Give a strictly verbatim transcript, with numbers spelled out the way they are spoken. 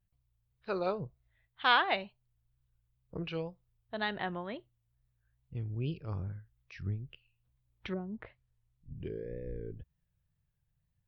Hello. Hi. I'm Joel. And I'm Emily. And we are Drink Drunk Dead.